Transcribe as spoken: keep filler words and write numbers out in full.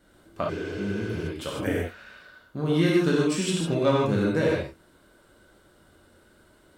그렇죠. 네. 뭐 이해도 되고 취지도 공감은 되는데